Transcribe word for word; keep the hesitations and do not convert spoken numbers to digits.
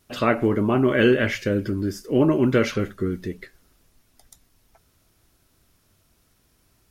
Der Beitrag wurde manuell erstellt und ist ohne Unterschrift gültig.